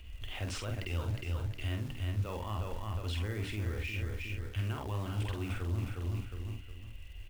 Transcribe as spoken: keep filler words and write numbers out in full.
had slept ill, ill, and, and though up, was very feverish, and not well enough to leave her room.